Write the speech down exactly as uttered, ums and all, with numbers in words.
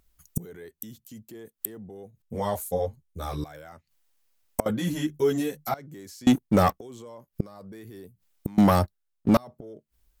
nwere ikike ịbụ nwaafọ n'ala ya. Ọ dịghị onye a ga-esi n'ụzọ na-adịghị mma napụ